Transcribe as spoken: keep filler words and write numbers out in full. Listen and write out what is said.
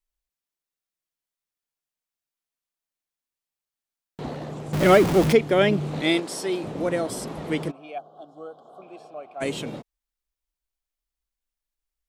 Anyway, we'll keep going and see what else we can hear and work from this location.